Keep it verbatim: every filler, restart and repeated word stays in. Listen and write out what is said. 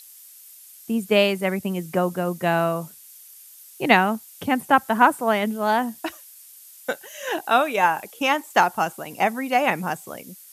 These days, everything is go, go, go. You know, can't stop the hustle, Angela. Oh, yeah. Can't stop hustling. Every day I'm hustling.